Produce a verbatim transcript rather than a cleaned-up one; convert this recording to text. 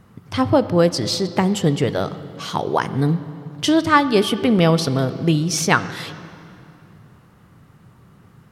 他会不会只是单纯觉得好玩呢？就是他也许并没有什么理想，